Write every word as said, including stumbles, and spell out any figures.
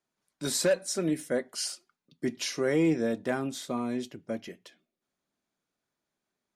The sets and effects betray their downsized budget.